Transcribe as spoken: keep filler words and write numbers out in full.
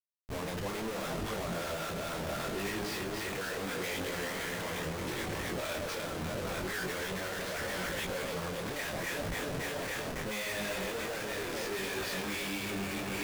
twenty twenty-one uh, is considering the January twenty twenty-two, but um, we're doing our second regular again. And what that is, is we